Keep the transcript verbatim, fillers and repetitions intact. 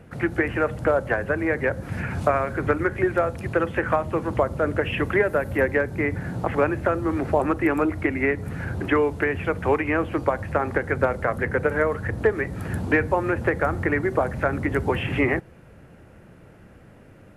पेशरफ्त का जायजा लिया गया। ज़ुल्म खलीलज़ाद की तरफ से खास तौर पर पाकिस्तान का शुक्रिया अदा किया गया कि अफगानिस्तान में मुफाहमती अमल के लिए जो पेशरफ्त हो रही है उसमें पाकिस्तान का किरदार काबिल कदर है और खित्ते में देर पा अमन इस्तेहकाम के लिए भी पाकिस्तान की जो कोशिशें हैं